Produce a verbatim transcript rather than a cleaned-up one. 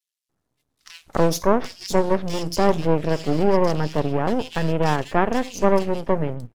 El cost del desmuntatge i recollida de material anirà a càrrec de l'Ajuntament.